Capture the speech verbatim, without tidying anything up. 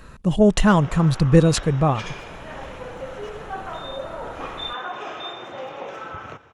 The whole town comes to bid us goodbye.